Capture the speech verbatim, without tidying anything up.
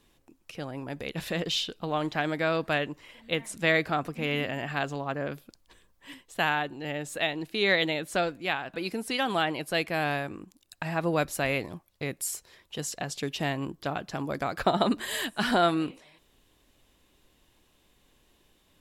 killing my betta fish a long time ago, but it's very complicated and it has a lot of sadness and fear in it. So yeah, but you can see it online. It's like, um, I have a website. It's just esther chen dot tumblr dot com. Um,